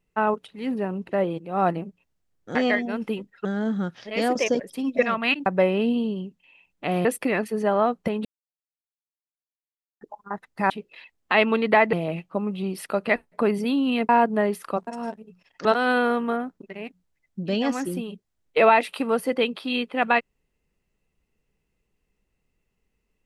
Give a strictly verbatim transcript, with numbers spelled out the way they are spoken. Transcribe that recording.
tá utilizando pra ele. Olha, a É, garganta inflama. aham. É, Nesse eu tempo, sei que assim, é. geralmente, tá bem. É, as crianças, ela tende a ficar. A imunidade é, como diz, qualquer coisinha na escola, ai, lama, né? Bem Então, assim. assim, eu acho que você tem que trabalhar